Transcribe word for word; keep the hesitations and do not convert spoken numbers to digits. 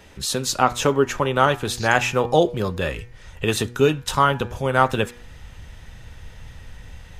Since October twenty-ninth is National Oatmeal Day, it is a good time to point out that if